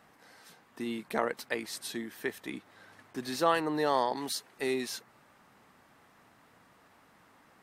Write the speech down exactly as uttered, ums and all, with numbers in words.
the Garrett Ace two fifty. The design on the arms is